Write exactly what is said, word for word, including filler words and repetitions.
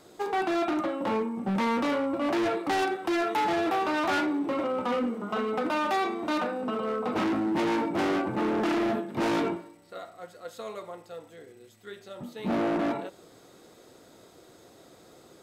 A solo one time through. There's three times singing.